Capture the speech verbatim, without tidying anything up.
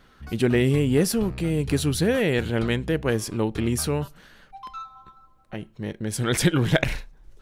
Y yo le dije, ¿y eso qué, qué sucede? Realmente pues lo utilizo... Ay, me, me sonó el celular.